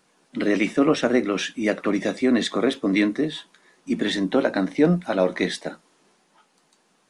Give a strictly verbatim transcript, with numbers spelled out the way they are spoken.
Realizó los arreglos y actualizaciones correspondientes y presentó la canción a la orquesta.